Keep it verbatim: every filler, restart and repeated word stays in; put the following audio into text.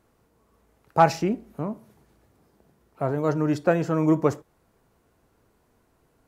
Parsi, ¿no? Las lenguas nuristani son un grupo